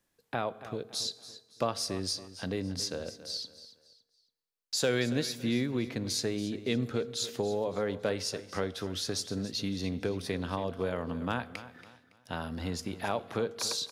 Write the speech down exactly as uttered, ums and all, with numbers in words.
outputs, buses, and inserts. So in this view, we can see inputs for a very basic Pro Tools system that's using built-in hardware on a Mac. Um, here's the outputs